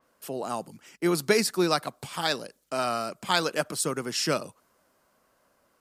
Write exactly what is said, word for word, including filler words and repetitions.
full album. It was basically like a pilot, uh, pilot episode of a show.